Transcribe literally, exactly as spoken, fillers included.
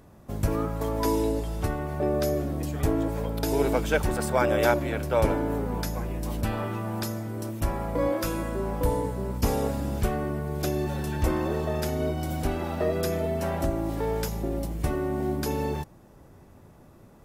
Kurwa, grzechu zasłania, ja pierdolę.